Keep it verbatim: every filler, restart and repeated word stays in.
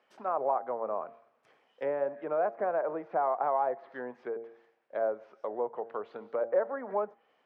not a lot going on. And, you know, that's kind of at least how, how I experience it as a local person. But every once